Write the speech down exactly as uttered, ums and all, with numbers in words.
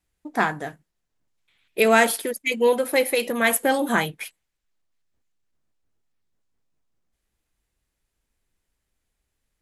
Contada. Eu acho que o segundo foi feito mais pelo hype.